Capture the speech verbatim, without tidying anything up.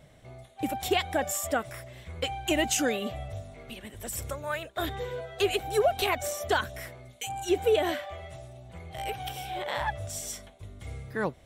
If a cat got stuck in a tree... Wait a minute, that's the line. Uh, if, if you were cat stuck, you'd be a... a cat... Girl,